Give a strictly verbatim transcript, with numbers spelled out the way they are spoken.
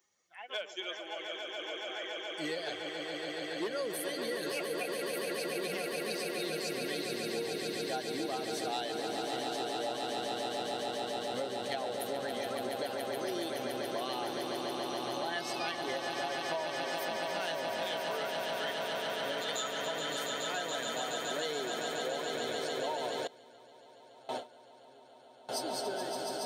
I don't yeah, know she doesn't want nothing to do with it. Yeah. You know, the thing is, we have this amazing world that's got you outside Northern California, and we've got a really, really long. Last night we had a guy calling from Thailand. There's a calling from Thailand on a raid, walking his dog. This is the